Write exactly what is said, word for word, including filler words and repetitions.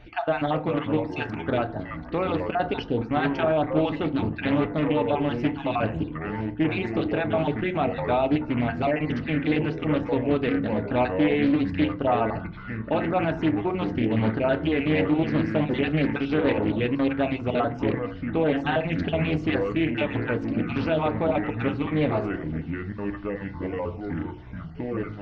Nikada nakon drugog svjetskog rata. To je od strateškog značaja posebno u trenutnoj globalnoj situaciji. I isto trebamo primarno raditi na zajedničkim vrijednostima slobode, demokratije i ljudskih prava. Odbrana sigurnosti i demokratije nije dužnost samo jedne države ili jedne organizacije. To je zajednička misija svih demokratskih država koja podrazumijeva